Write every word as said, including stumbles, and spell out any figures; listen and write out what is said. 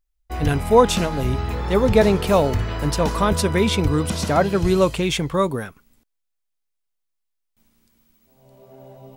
And unfortunately, they were getting killed until conservation groups started a relocation program.